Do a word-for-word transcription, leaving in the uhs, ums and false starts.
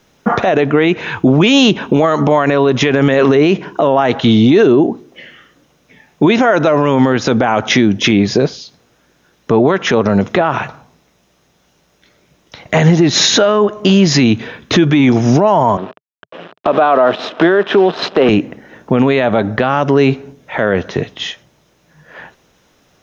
pedigree. We weren't born illegitimately like you. We've heard the rumors about you, Jesus, but we're children of God. And it is so easy to be wrong about our spiritual state when we have a godly heritage.